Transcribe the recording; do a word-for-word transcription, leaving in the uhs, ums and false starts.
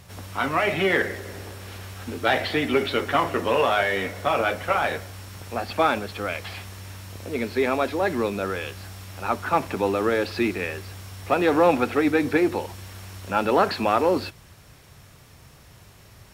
I'm right here. The back seat looks so comfortable, I thought I'd try it. Well, that's fine, Mister X. And you can see how much leg room there is, and how comfortable the rear seat is. Plenty of room for three big people. And on deluxe models,